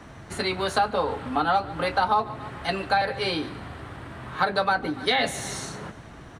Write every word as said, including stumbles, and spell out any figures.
seribu satu menolak berita hoax N K R I harga mati. Yes.